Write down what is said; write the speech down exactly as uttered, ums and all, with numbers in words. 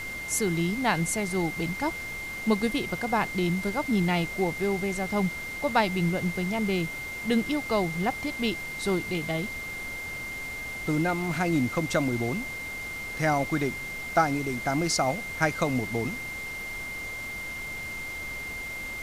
xử lý nạn xe dù bến cóc. Mời quý vị và các bạn đến với góc nhìn này của vê o vê Giao thông qua bài bình luận với nhan đề "Đừng yêu cầu lắp thiết bị rồi để đấy". Từ năm hai nghìn không trăm mười bốn, theo quy định tại Nghị định tám mươi sáu trên hai nghìn không trăm mười bốn,